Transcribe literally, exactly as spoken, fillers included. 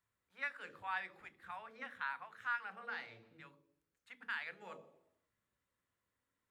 เฮียเกิดควายไปขวิดเขาเฮียขาเขาข้างละเท่าไหร่เดี๋ยวชิบหายกันหมด